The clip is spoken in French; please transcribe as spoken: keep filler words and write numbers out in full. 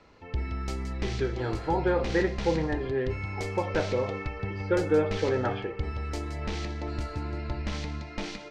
Il devient vendeur d'électroménager en porte-à-porte puis soldeur sur les marchés.